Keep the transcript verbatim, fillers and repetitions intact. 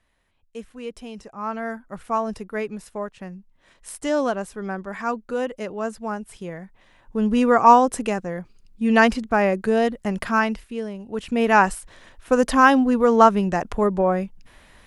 If we attain to honor or fall into great misfortune, still let us remember how good it was once here, when we were all together, united by a good and kind feeling which made us, for the time we were loving that poor boy.